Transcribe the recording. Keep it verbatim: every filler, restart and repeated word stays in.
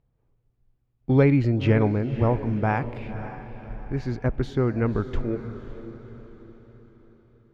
Ladies and gentlemen, welcome back. This is episode number tw-